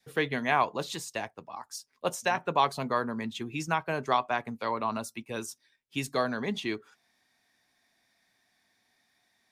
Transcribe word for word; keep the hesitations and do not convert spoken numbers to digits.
figuring out, let's just stack the box. Let's stack the box on Gardner Minshew. He's not going to drop back and throw it on us because he's Gardner Minshew.